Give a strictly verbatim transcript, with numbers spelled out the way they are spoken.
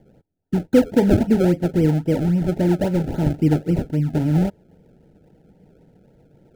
Tutto come più è potente una totalità versatile e spontanea